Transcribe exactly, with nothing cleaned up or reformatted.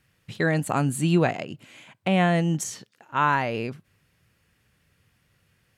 appearance on Z-Way. And I